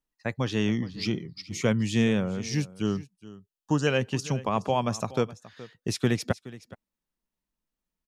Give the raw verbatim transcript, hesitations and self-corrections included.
C'est vrai que moi, j'ai eu j'ai je me suis amusé, heu, juste de poser la question par rapport à ma start-up. Est-ce que l'expert